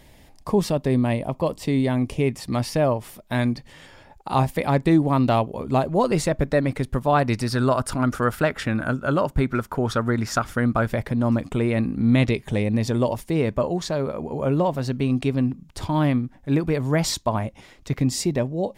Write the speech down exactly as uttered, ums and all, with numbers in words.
Of course I do, mate. I've got two young kids myself, and I think I do wonder, like, what this epidemic has provided is a lot of time for reflection. A, a lot of people, of course, are really suffering both economically and medically, and there's a lot of fear, but also a, a lot of us are being given time, a little bit of respite to consider what